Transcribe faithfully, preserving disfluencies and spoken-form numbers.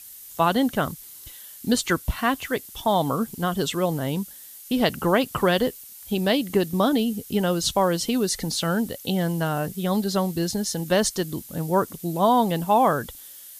Odd income. Mister Patrick Palmer, not his real name, he had great credit. He made good money, you know, as far as he was concerned, and uh, he owned his own business, invested and worked long and hard